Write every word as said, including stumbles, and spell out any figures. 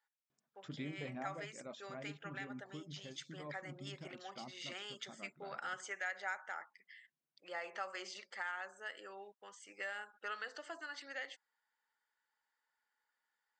Porque talvez eu tenha problema também de, tipo, em academia, aquele monte de gente, eu fico, a ansiedade já ataca. E aí, talvez de casa eu consiga, pelo menos estou fazendo atividade